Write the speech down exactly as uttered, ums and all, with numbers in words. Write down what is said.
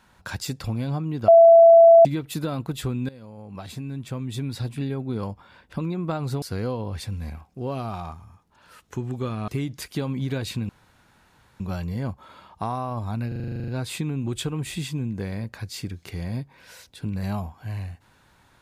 같이 동행합니다. 지겹지도 않고 좋네요. 맛있는 점심 사주려고요. 형님 방송 써요 하셨네요. 와, 부부가 데이트 겸 일하시는 거 아니에요? 아, 아내가 쉬는 모처럼 쉬시는데 같이 이렇게 좋네요. 네.